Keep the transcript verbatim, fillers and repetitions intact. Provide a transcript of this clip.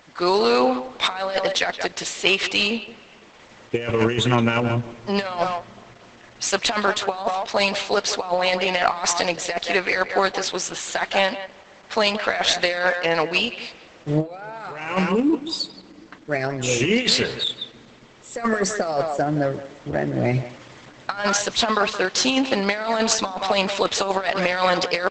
Gulu, pilot ejected to safety. Do you have a reason on that one? No. September twelfth, plane flips while landing at Austin Executive Airport. This was the second plane crash there in a week. Wow. Ground loops? Ground loops. Jesus. Somersaults on the runway. On September thirteenth, in Maryland, small plane flips over at Maryland Airport.